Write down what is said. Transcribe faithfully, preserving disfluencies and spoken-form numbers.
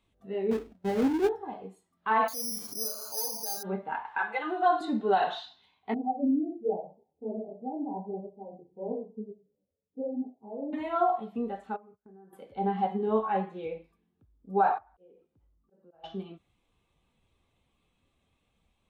Very, very nice. I think we're all done with that. I'm going to move on to blush. And I have a new blush. So again, I've never tried before. This is Thin Aerial. I think that's how we pronounce it. And I have no idea what is the blush name.